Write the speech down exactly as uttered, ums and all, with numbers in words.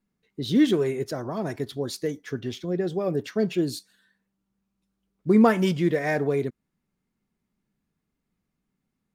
is usually, it's ironic, it's where state traditionally does well. In the trenches, we might need you to add weight